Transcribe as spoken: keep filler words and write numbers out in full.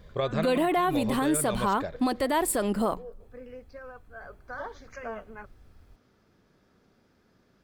गढडा विधानसभा मतदारसंघ.